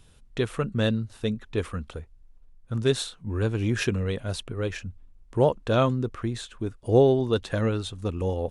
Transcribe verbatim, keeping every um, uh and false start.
Different men think differently, and this revolutionary aspiration brought down the priest with all the terrors of the law